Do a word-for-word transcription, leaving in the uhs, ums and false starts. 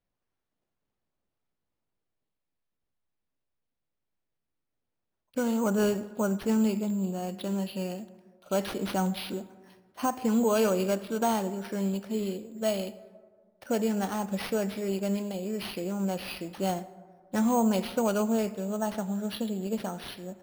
对，我的我的经历跟你的真的是何其相似。它苹果有一个自带的，就是你可以为特定的 app 设置一个你每日使用的时间，然后每次我都会，比如说把小红书设置一个小时，